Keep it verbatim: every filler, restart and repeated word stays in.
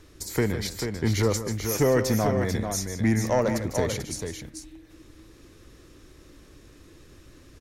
Finished, finished in just thirty-nine minutes, meeting all expectations.